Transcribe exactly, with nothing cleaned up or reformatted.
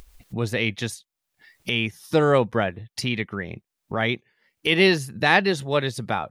was a just a thoroughbred tee to green, right? It is, that is what it's about.